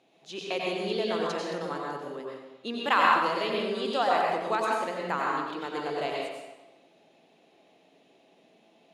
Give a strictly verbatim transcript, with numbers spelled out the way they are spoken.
È del millenovecentonovantadue. In pratica il Regno Unito ha retto quasi trenta anni prima della Brexit.